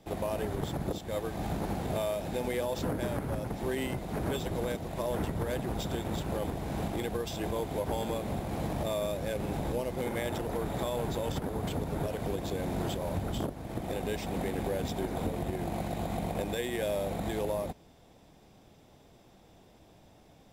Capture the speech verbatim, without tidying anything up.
the body was discovered. Uh, and then we also have uh, three physical anthropology graduate students from the University of Oklahoma, uh, and one of whom, Angela Bird Collins, also works with the medical examiner's office, in addition to being a grad student at O U. And they uh, do a lot